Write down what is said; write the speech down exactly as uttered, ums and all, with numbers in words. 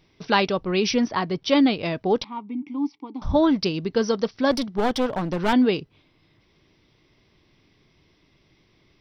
Flight operations at the Chennai airport have been closed for the whole day because of the flooded water on the runway.